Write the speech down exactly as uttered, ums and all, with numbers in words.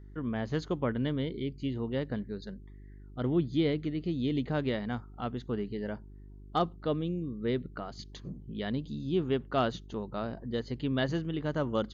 message को पढ़ने में एक चीज़ हो गया है कन्फ्यूज़न, और वो ये है कि देखिए ये लिखा गया है ना, आप इसको देखिए ज़रा, अपकमिंग वेबकास्ट, यानी कि ये वेबकास्ट जो होगा, जैसे कि मैसेज में लिखा था वर्चुअल